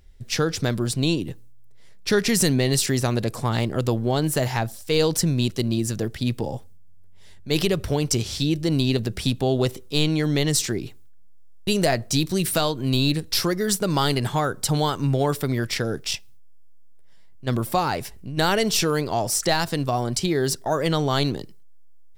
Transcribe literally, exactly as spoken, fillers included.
church members need. Churches and ministries on the decline are the ones that have failed to meet the needs of their people. Make it a point to heed the need of the people within your ministry. Meeting that deeply felt need triggers the mind and heart to want more from your church. Number five, not ensuring all staff and volunteers are in alignment.